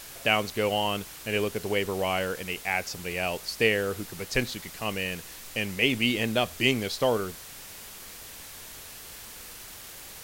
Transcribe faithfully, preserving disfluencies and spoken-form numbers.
Downs go on, and they look at the waiver wire, and they add somebody else there who could potentially could come in and maybe end up being the starter